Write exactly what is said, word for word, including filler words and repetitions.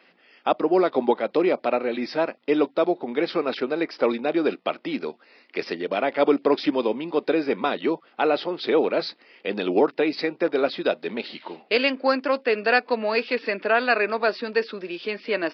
aprobó la convocatoria para realizar el octavo Congreso Nacional Extraordinario del partido, que se llevará a cabo el próximo domingo tres de mayo a las once horas en el World Trade Center de la Ciudad de México. El encuentro tendrá como eje central la renovación de su dirigencia nacional